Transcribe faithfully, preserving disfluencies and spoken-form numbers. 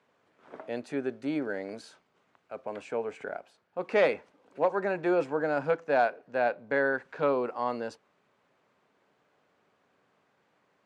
into the D-rings up on the shoulder straps. Okay, what we're going to do is we're going to hook that, that bare code on this